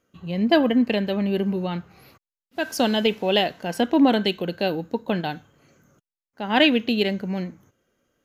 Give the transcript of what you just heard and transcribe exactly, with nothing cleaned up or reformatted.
எந்த உடன் பிறந்தவன் விரும்புவான்? தீபக் சொன்னதைப் போல கசப்பு மருந்தை கொடுக்க ஒப்புக்கொண்டான். காரை விட்டு இறங்கும் முன்,